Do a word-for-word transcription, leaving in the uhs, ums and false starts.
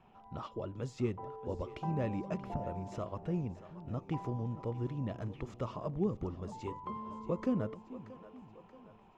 نحو المسجد، وبقينا لأكثر من ساعتين نقف منتظرين أن تفتح أبواب المسجد. وكانت